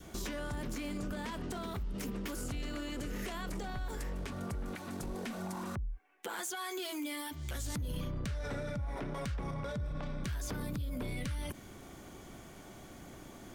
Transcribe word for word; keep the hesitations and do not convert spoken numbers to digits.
Еще один глоток, и после выдоха вдох. Позвони мне, позвони. Позвони мне.